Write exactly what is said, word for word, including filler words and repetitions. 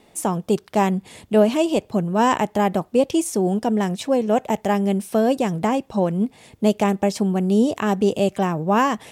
สองติดกันโดยให้เหตุผลว่าอัตราดอกเบี้ยที่สูงกำลังช่วยลดอัตราเงินเฟ้ออย่างได้ผลในการประชุมวันนี้ อาร์ บี เอ กล่าวว่า